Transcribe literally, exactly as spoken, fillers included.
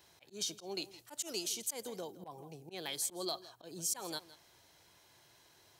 一十公里，它距离是再度的往里面来缩了，而一项呢。